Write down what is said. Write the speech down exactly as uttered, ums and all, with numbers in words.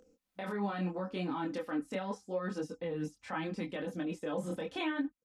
everyone working on different sales floors is, is trying to get as many sales as they can.